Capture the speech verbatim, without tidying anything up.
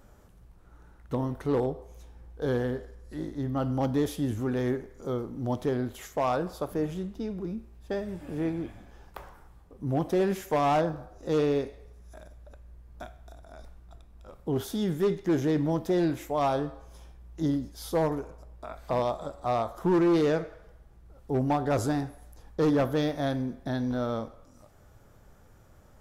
Donc là, euh, il, il m'a demandé si je voulais euh, monter le cheval. Ça fait, j'ai dit oui. J'ai monté le cheval et euh, aussi vite que j'ai monté le cheval, il sort à, à, à courir au magasin et il y avait un, un, euh,